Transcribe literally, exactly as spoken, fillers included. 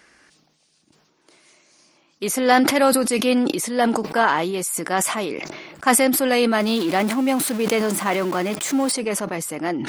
이슬람 테러 조직인 이슬람국가 아이에스가 사 일 카셈 솔레이마니 이란 혁명수비대 전 사령관의 추모식에서 발생한